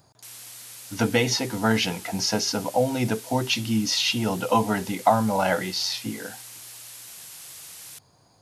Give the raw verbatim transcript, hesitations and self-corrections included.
The basic version consists of only the Portuguese shield over the armillary sphere.